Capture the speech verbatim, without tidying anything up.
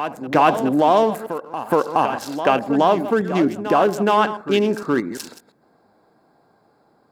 God's love for us, God's love for you does not increase